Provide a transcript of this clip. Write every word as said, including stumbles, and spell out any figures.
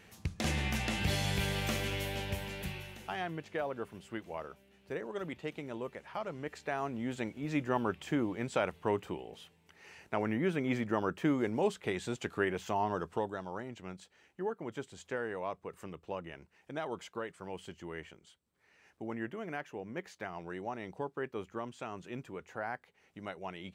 Hi, I'm Mitch Gallagher from Sweetwater. Today we're going to be taking a look at how to mix down using EZdrummer two inside of Pro Tools. Now when you're using EZdrummer two, in most cases to create a song or to program arrangements, you're working with just a stereo output from the plugin, and that works great for most situations. But when you're doing an actual mix down where you want to incorporate those drum sounds into a track, you might want to E